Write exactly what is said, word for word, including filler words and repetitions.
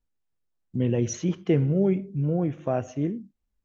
Me la hiciste muy, muy fácil.